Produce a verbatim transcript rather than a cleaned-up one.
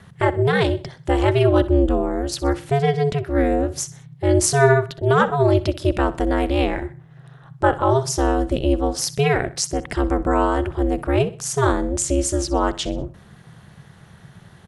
At night, the heavy wooden doors were fitted into grooves and served not only to keep out the night air, but also the evil spirits that come abroad when the great sun ceases watching.